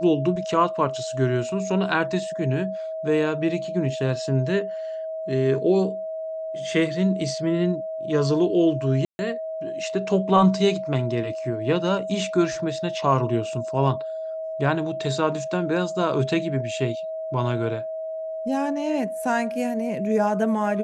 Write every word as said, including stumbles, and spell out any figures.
olduğu bir kağıt parçası görüyorsunuz. Sonra ertesi günü veya bir iki gün içerisinde e, o şehrin isminin yazılı olduğu yere işte toplantıya gitmen gerekiyor ya da iş görüşmesine çağrılıyorsun falan. Yani bu tesadüften biraz daha öte gibi bir şey bana göre. Yani evet, sanki hani rüyada mağlup